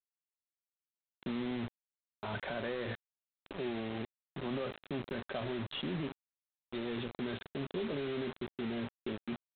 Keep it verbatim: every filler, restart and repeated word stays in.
Hum, ah, cara, é. é quando o assunto é carro antigo, é, já começa com problema, né? Porque, né,